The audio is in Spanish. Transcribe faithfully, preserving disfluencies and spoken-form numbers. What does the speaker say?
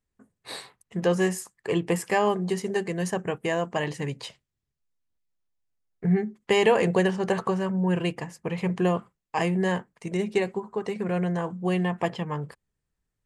Entonces, el pescado yo siento que no es apropiado para el ceviche. Ujú. Pero encuentras otras cosas muy ricas. Por ejemplo, hay una, si tienes que ir a Cusco, tienes que probar una buena pachamanca.